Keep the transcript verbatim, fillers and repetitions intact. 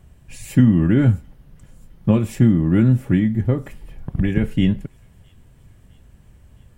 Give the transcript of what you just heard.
Sulu. Når suluen flyg høgt, blir det fint